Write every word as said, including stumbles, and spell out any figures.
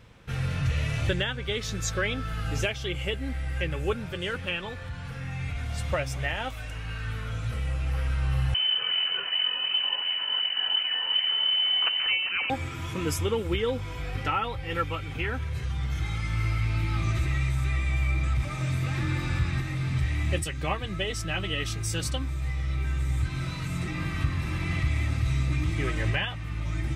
The navigation screen is actually hidden in the wooden veneer panel. Just press nav. From this little wheel, dial enter button here. It's a Garmin-based navigation system. You and your map.